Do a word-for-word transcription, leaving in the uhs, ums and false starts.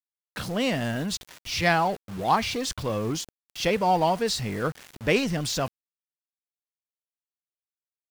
cleansed shall wash his clothes, shave all off his hair, bathe himself